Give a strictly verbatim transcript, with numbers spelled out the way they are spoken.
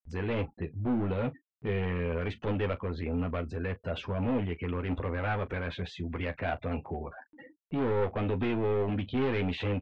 barzellette. Bull eh, rispondeva così, una barzelletta a sua moglie che lo rimproverava per essersi ubriacato ancora. Io quando bevo un bicchiere mi sento